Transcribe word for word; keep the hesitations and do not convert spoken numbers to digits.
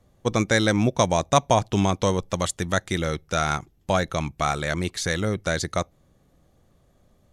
Otan teille mukavaa tapahtumaa. Toivottavasti väki löytää paikan päälle ja miksei löytäisi.